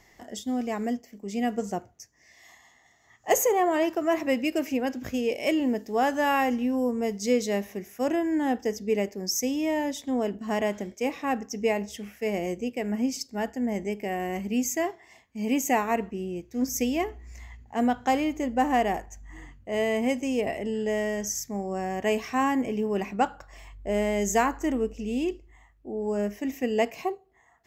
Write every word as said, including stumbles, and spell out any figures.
شنو اللي عملت في الكوجينة بالضبط. السلام عليكم، مرحبا بكم في مطبخي المتواضع. اليوم دجاجة في الفرن بتتبيلة تونسية. شنو البهارات متاعها؟ بالطبيعة اللي تشوف فيها هذيك ماهيش طماطم، هذاك هريسة هريسة عربي تونسية اما قليلة البهارات. آه هذه اسمه ريحان اللي هو الحبق، آه زعتر وكليل وفلفل لكحل